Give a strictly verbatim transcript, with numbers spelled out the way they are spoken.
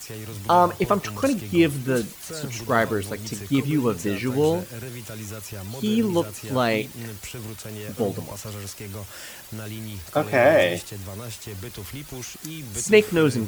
Um, if I'm trying to give the subscribers, like, to give you a visual, he looked like Voldemort. Okay. Snake nose and